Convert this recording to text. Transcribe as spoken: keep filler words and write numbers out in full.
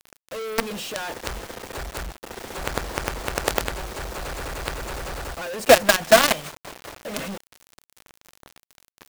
Alien shot. Wow, this guy's not dying. I mean,